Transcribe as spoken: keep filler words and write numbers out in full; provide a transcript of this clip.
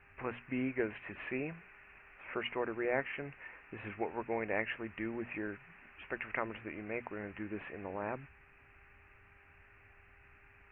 plus B goes to C. First order reaction. This is what we're going to actually do with your spectrophotometers that you make. We're going to do this in the lab.